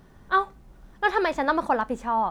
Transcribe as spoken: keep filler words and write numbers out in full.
เอ้าแล้วทำไมฉันต้องเป็นคนรับผิดชอบ